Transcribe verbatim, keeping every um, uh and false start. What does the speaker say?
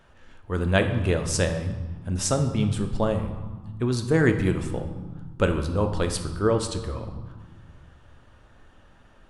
where the nightingale sang and the sunbeams were playing. It was very beautiful, but it was no place for girls to go.